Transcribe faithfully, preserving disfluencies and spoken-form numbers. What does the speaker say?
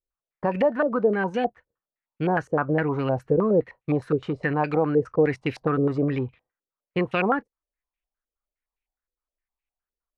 Когда два года назад НАСА обнаружила астероид, несущийся на огромной скорости в сторону Земли, информация